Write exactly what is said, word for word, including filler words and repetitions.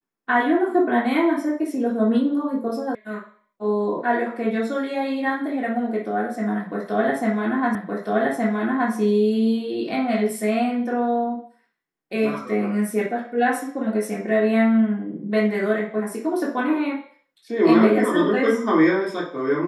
Hay unos que planean hacer que si los domingos y cosas así, o a los que yo solía ir antes eran como que todas las semanas, pues todas las semanas, pues todas las semanas así en el centro, este, en ciertas plazas como que siempre habían vendedores, pues así como se pone Sí, en bueno, es que Bellas nosotros fuimos, Artes. había, exacto, había